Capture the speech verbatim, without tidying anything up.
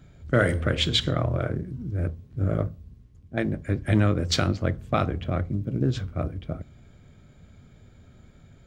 very precious girl. Uh, that uh, I, I know that sounds like father talking, but it is a father talking.